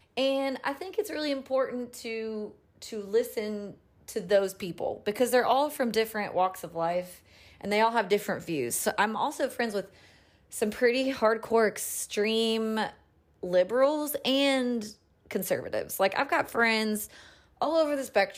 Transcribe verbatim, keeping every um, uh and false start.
And I think it's really important to to listen to those people because they're all from different walks of life and they all have different views. So I'm also friends with some pretty hardcore extreme liberals and conservatives. Like I've got friends all over the spectrum